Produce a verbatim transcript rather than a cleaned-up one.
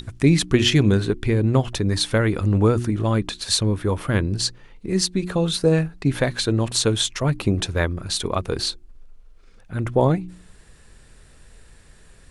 If these presumers appear not in this very unworthy light to some of your friends, it is because their defects are not so striking to them as to others. And why?